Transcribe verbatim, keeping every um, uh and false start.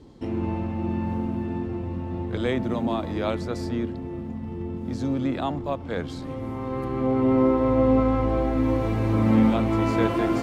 Eleidroma i Alsasir, izuli ampa persi. Giganti setex